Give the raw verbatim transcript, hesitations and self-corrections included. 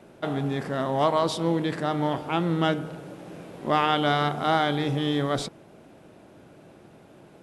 عبدك ورسولك محمد وعلى آله وسلم.